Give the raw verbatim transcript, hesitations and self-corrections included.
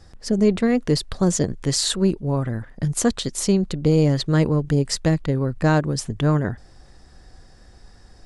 So they drank this pleasant, this sweet water, and such it seemed to be as might well be expected where God was the donor.